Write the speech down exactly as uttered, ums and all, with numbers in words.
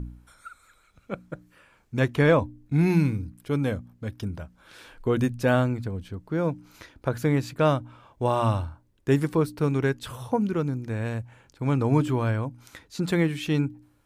맥혀요. 음, 좋네요. 맥힌다. 골디짱 적어주셨고요. 박성혜 씨가 와, 데이비드 포스터 노래 처음 들었는데 정말 너무 좋아요. 신청해 주신